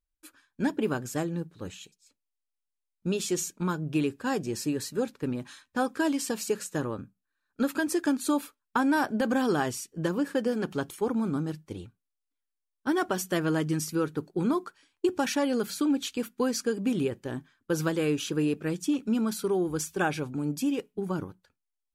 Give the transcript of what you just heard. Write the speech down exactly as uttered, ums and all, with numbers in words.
на Привокзальную площадь. Миссис МакГилликади с ее свертками толкали со всех сторон, но в конце концов она добралась до выхода на платформу номер три. Она поставила один сверток у ног и пошарила в сумочке в поисках билета, позволяющего ей пройти мимо сурового стража в мундире у ворот.